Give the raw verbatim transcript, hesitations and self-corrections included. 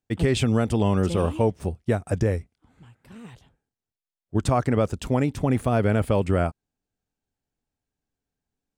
Vacation rental owners are hopeful. Yeah, a day. Oh, my God. We're talking about the twenty twenty-five N F L draft.